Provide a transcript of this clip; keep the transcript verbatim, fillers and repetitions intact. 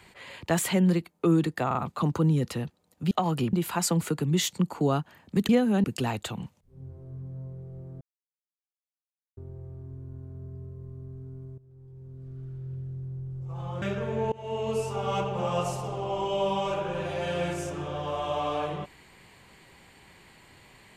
das Henrik Oedegaard komponierte. Wie Orgel, die Fassung für gemischten Chor mit Begleitung.